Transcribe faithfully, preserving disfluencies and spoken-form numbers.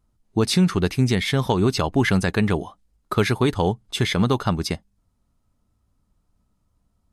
我清楚地听见身后有脚步声在跟着我，可是回头却什么都看不见。